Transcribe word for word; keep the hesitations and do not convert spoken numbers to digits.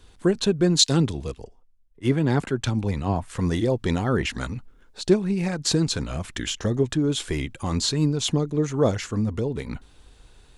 Fritz had been stunned a little. Even after tumbling off from the yelping Irishman, still he had sense enough to struggle to his feet on seeing the smugglers rush from the building.